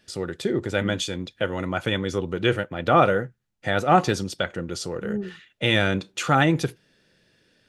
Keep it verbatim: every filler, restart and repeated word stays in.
disorder too, because I mentioned everyone in my family is a little bit different. My daughter has autism spectrum disorder, mm. and trying to